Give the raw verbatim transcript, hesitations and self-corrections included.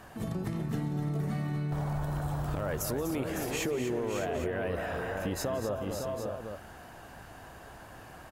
All right, so let me show you where we're at here. I, if you saw the, you saw the